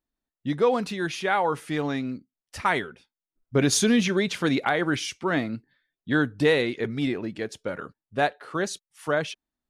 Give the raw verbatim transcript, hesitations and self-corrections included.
You go into your shower feeling tired, but as soon as you reach for the Irish Spring, your day immediately gets better. That crisp, fresh,